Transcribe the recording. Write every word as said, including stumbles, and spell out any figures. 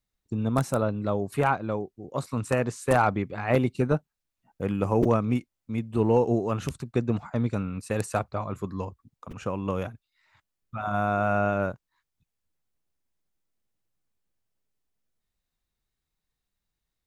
ان مثلا لو في ع- لو اصلا سعر الساعه بيبقى عالي كده، اللي هو مية مية دولار، وانا شفت بجد محامي كان سعر الساعه بتاعه ألف دولار، كان ما شاء الله يعني. ف